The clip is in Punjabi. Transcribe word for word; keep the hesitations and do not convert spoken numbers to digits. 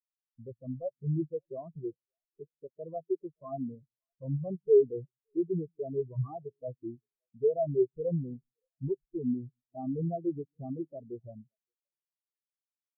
ਦਸੰਬਰ ਉੱਨੀ ਸੌ ਚੌਂਹਠ ਵਿੱਚ ਇੱਕ ਚੱਕਰਵਾਤੀ ਤੂਫਾਨ ਨੇ ਪੰਬਨਕੋਲ ਦੇ ਕੁਝ ਹਿੱਸਿਆਂ ਨੂੰ ਵਹਾ ਦਿੱਤਾ ਸੀ, ਜੋ ਰਾਮੇਸ਼ਵਰਮ ਨੂੰ ਮੁੱਖ ਭੂਮੀ ਤਾਮਿਲਨਾਡੂ ਵਿੱਚ ਸ਼ਾਮਿਲ ਕਰਦੇ ਸਨ।